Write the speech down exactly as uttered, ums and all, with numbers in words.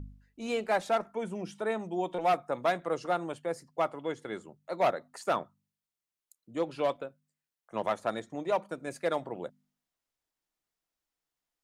e encaixar depois um extremo do outro lado também para jogar numa espécie de quatro dois três um. Agora, questão. Diogo Jota, que não vai estar neste Mundial, portanto nem sequer é um problema.